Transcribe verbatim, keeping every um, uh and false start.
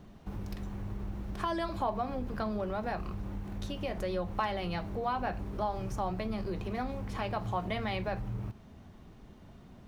ถ้าเรื่องพอว่ามึงกังวลว่าแบบขี้เกียจจะยกไปอะไรเงี้ยกูว่าแบบลองซ้อมเป็นอย่างอื่นที่ไม่ต้องใช้กับพอปได้ไหมแบบ